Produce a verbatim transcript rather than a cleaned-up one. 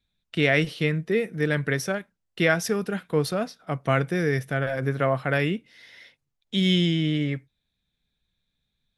que hay gente de la empresa que hace otras cosas aparte de estar, de trabajar ahí. Y